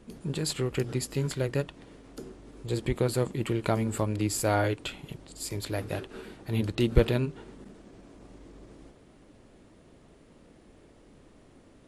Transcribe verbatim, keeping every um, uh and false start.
just rotate these things like that, just because of it will coming from this side, it seems like that, and hit the tick button.